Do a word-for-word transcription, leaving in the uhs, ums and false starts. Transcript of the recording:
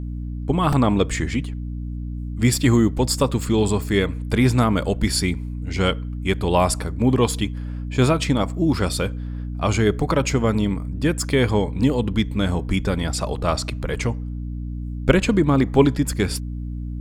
Pomáha nám lepšie žiť? Vystihujú podstatu filozofie tri známe opisy, že je to láska k múdrosti, že začína v úžase a že je pokračovaním detského, neodbytného pýtania sa otázky prečo? Prečo by mali politické